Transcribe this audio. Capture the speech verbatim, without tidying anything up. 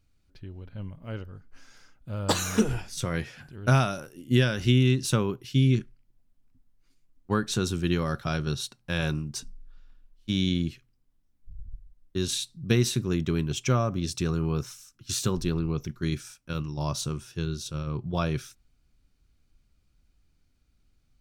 to with him either. Um, Sorry. Uh, yeah, he so he works as a video archivist, and he is basically doing this job. He's dealing with he's still dealing with the grief and loss of his uh, wife.